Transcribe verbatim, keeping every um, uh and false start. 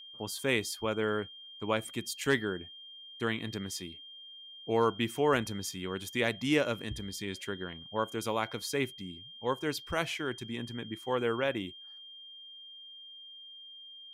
people's face, whether the wife gets triggered during intimacy or before intimacy, or just the idea of intimacy is triggering, or if there's a lack of safety, or if there's pressure to be intimate before they're ready.